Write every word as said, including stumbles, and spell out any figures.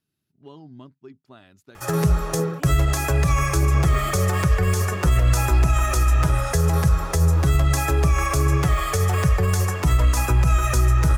Low monthly plans that